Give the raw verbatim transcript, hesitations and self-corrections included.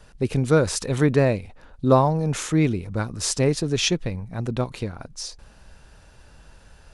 They conversed every day, long and freely, about the state of the shipping and the dockyards.